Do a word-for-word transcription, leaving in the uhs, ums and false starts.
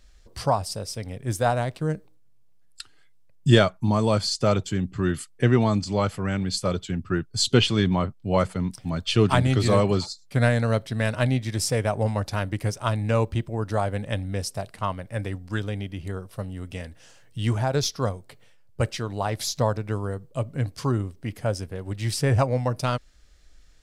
processing it. Is that accurate? Yeah, my life started to improve. Everyone's life around me started to improve, especially my wife and my children. I need because you to, I was. Can I interrupt you, man? I need you to say that one more time, because I know people were driving and missed that comment, and they really need to hear it from you again. You had a stroke, but your life started to re- uh, improve because of it. Would you say that one more time?